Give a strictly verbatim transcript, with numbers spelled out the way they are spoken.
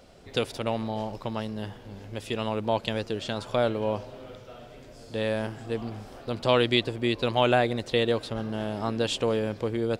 Tufft för dem att komma in med fyra noll i baken, vet hur det känns själv. Och det, det, de tar det byte för byte, de har lägen i tredje också, men Anders står ju på huvudet